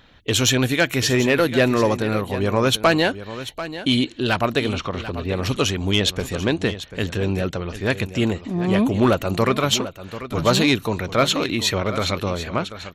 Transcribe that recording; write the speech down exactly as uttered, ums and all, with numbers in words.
Eso significa que ese dinero ya no lo va a tener el Gobierno de España y la parte que nos correspondería a nosotros, y muy especialmente el tren de alta velocidad que tiene y acumula tanto retraso, pues va a seguir con retraso y se va a retrasar todavía más.